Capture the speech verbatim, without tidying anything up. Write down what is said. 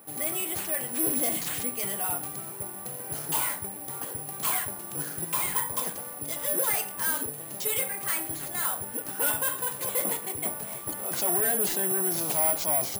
Then you just sort of do this to get it off. This is like um two different kinds of snow. So we're in the same room as this hot sauce.